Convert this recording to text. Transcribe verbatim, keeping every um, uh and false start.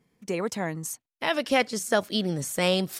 Day returns. Ever catch yourself eating the same